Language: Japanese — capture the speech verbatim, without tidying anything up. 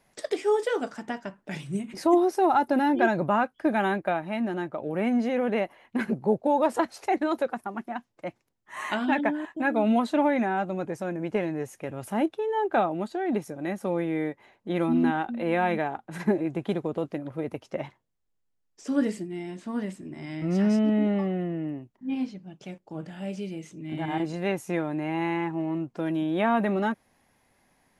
ちょっと表情が硬かったりね。そうそう。あとなんか、なんかバッグがなんか変ななんかオレンジ色で、なんか五光がさしてるのとかたまにあって。あなんか、なんかあ、面白いなと思ってそういうの見てるんですけど、最近なんか面白いですよね。そういういろうん、んな エーアイ ができることっていうのが増えてきて。そうですね、そうですうね。写真のーん。イメージは結構大事ですね。大事ですよね。本当に。いや、でもなん